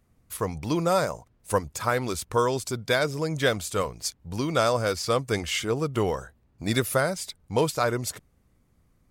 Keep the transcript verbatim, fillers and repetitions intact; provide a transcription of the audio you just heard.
From Blue Nile. From timeless pearls to dazzling gemstones, Blue Nile has something she'll adore. Need it fast? Most items...